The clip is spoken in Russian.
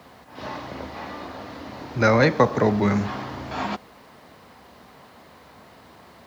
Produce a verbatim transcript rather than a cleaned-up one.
давай попробуем